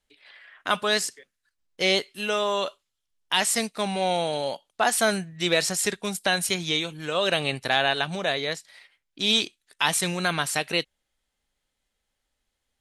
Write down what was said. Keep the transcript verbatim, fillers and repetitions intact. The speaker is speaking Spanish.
Ah, pues eh, lo hacen como pasan diversas circunstancias y ellos logran entrar a las murallas y hacen una masacre